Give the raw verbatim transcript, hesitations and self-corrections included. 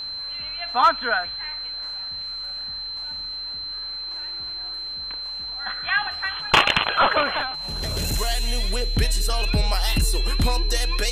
Sponsor us. Brand new whip, bitches all up on my axle. Pump that bass.